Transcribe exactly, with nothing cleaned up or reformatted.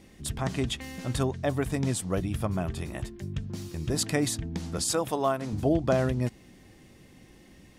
package until everything is ready for mounting it. In this case, the self-aligning ball bearing